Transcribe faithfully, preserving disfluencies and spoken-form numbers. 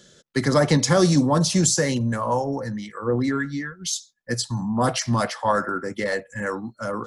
Because I can tell you, once you say no in the earlier years, it's much, much harder to get a, a,